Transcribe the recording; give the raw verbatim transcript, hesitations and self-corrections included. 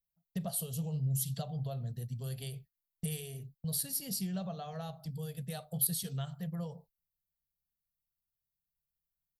¿Te pasó eso con música puntualmente? Tipo de que, eh, no sé si decir la palabra, tipo de que te obsesionaste, pero